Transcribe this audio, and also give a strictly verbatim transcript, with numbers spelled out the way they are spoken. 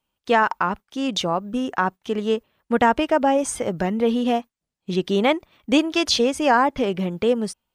کیا آپ کی جاب بھی آپ کے لیے موٹاپے کا باعث بن رہی ہے؟ یقیناً دن کے چھ سے آٹھ گھنٹے